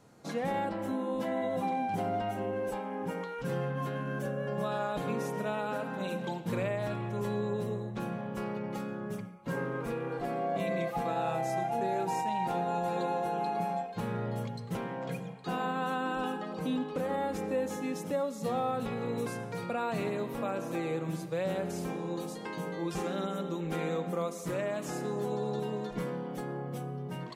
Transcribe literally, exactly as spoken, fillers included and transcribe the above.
Quieto, o abstrato em concreto, e me faço teu Senhor. Ah, empresta esses teus olhos pra eu fazer uns versos usando o meu processo.